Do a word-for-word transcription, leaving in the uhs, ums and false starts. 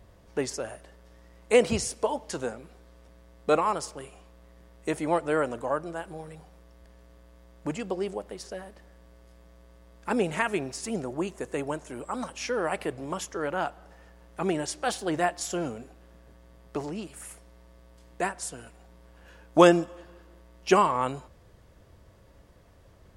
they said. And he spoke to them. But honestly, if you weren't there in the garden that morning, would you believe what they said? I mean, having seen the week that they went through, I'm not sure I could muster it up. I mean, especially that soon. Belief. That soon. When John